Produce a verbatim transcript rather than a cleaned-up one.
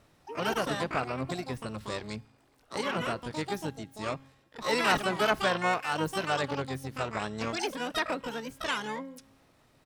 Ho notato che parlano quelli che stanno fermi. E io ho notato che questo tizio è rimasto ancora fermo ad osservare quello che si fa al bagno. Quindi sono nota qualcosa di strano?